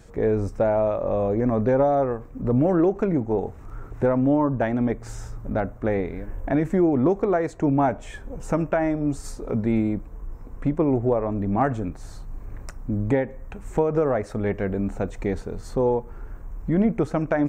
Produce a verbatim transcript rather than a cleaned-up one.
is that, uh, you know, there are, the more local you go, there are more dynamics that play. And if you localize too much, sometimes the people who are on the margins get further isolated in such cases. So you need to sometimes